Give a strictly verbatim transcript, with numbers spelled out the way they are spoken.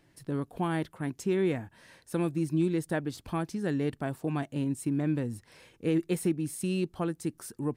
to the required criteria. Some of these newly established parties are led by former A N C members. A S A B C Politics